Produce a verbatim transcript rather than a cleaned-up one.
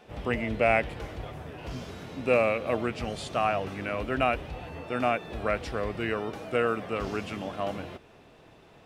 bringing back the original style. You know, they're not they're not retro. They are they're the original helmet.